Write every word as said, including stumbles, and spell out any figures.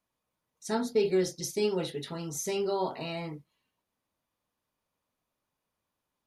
Some speakers distinguish between single and